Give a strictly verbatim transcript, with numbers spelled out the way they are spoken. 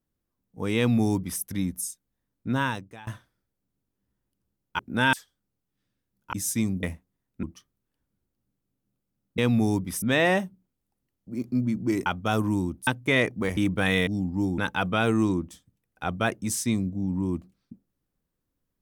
Onyemobi Street na-aga na isi ngwe Onyemobi mee mgbigbe Aba Road aka ekpe ịbanye Road na Aba Road Aba Isi Ngwu Road